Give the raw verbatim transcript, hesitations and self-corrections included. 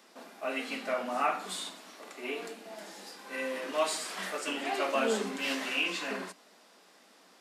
Ali quem está o Marcos, ok? É, nós fazemos um trabalho sobre o meio ambiente, né?